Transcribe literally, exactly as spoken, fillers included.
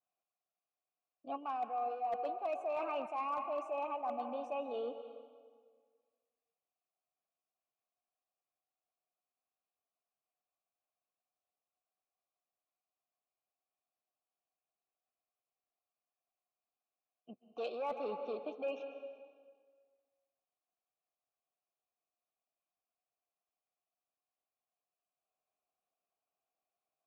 Nhưng mà rồi à, tính thuê xe hay sao? Thuê xe hay là mình đi xe gì? Chị thì chị thích đi.